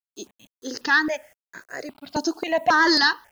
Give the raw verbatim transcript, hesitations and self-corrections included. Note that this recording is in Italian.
il cane ha riportato qui la palla.